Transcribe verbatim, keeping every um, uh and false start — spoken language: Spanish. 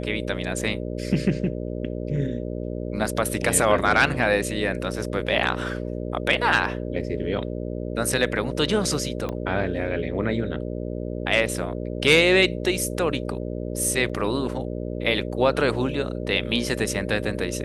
¿Qué vitamina C? Unas pasticas sabor naranja, decía. Entonces, pues vea, apenas le sirvió. Entonces le pregunto yo, Sosito. Hágale, hágale, una y una. A eso, ¿qué evento histórico se produjo el cuatro de julio de mil setecientos setenta y seis?